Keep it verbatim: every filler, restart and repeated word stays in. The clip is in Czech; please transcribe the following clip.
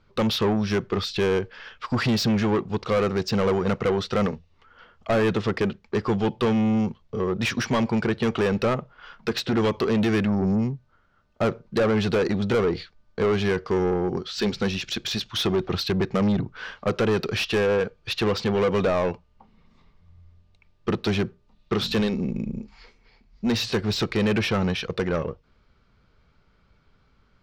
tam jsou, že prostě v kuchyni si můžu odkládat věci na levou i na pravou stranu. A je to fakt jako o tom, když už mám konkrétního klienta, tak studovat to individuum. A já vím, že to je i u zdravých, jo, že jako si jim snažíš při, přizpůsobit prostě byt na míru. Ale tady je to ještě, ještě vlastně o level dál. Protože prostě ne, nejsi tak vysoký, nedošáhneš a tak dále.